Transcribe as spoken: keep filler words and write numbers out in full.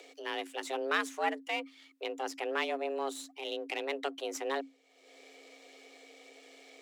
la deflación más fuerte, mientras que en mayo vimos el incremento quincenal